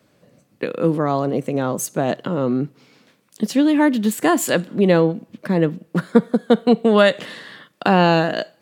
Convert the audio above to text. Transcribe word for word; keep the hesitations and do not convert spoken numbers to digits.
overall anything else, but um, it's really hard to discuss, uh, you know, kind of what uh,